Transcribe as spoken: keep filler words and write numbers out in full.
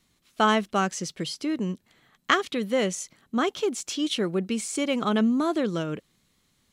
five boxes per student. After this, my kid's teacher would be sitting on a mother load